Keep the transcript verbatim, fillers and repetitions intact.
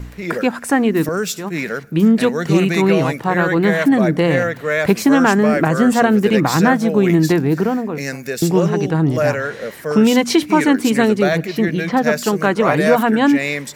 크게 확산이 되고 있죠. 민족 대이동의 여파라고는 하는데 백신을 맞은, 맞은 사람들이 많아지고 있는데 왜 그러는 걸까 궁금하기도 합니다. 국민의 칠십 퍼센트 이상이 지금 백신 이 차 접종까지 완료하면